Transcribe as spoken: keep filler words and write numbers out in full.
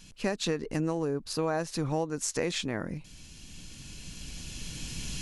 catch it in the loop so as to hold it stationary.